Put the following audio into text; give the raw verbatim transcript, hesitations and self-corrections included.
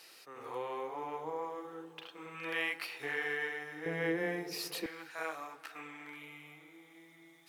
Lord, make haste to help me.